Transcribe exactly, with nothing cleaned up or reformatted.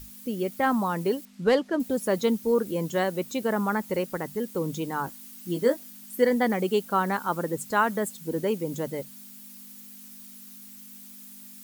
இரண்டாயிரத்தி எட்டாம் ஆண்டில் வெல்கம் டு சஜ்ஜன்பூர் என்ற வெற்றிகரமான திரைப்படத்தில் தோன்றினார், இது சிறந்த நடிகைக்கான அவரது ஸ்டார்டஸ்ட் விருதை வென்றது.